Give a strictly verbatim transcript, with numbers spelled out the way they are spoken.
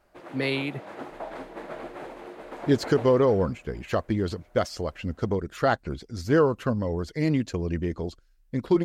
made. It's Kubota Orange Day. Shop the year's best selection of Kubota tractors, zero-turn mowers, and utility vehicles, including